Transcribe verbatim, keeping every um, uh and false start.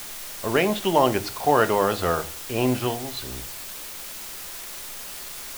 Arranged along its corridors are angels and